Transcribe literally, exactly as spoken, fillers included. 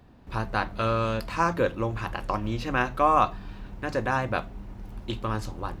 ผ่าตัดเอ่อถ้าเกิดลงผ่าตัดตอนนี้ใช่ไหมก็น่าจะได้แบบอีกประมาณสองวัน